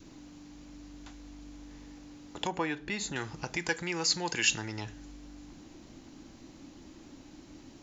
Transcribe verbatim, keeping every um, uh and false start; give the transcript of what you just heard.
Кто поет песню «А ты так мило смотришь на меня»?